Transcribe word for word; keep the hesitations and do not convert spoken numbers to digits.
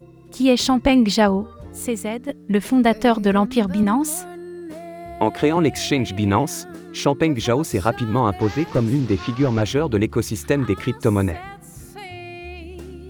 Qui est Changpeng Zhao, C Z, le fondateur de l'empire Binance? En créant l'exchange Binance, Changpeng Zhao s'est rapidement imposé comme l'une des figures majeures de l'écosystème des crypto-monnaies.